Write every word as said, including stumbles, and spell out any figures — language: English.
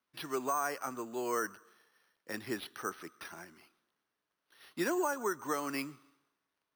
to rely on the Lord and his perfect timing. You know why we're groaning?